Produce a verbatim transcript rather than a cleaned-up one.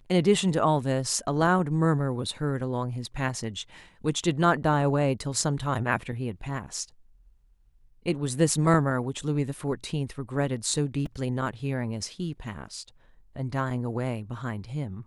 In addition to all this, a loud murmur was heard along his passage, which did not die away till some time after he had passed. It was this murmur which Louis the Fourteenth regretted so deeply not hearing as he passed, and dying away behind him.